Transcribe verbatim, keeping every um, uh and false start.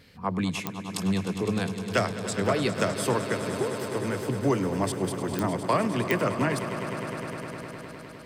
обличие. Нет, турне. Да, военный. Да, сорок пятый год, турне футбольного московского «Динамо» по Англии. Это одна из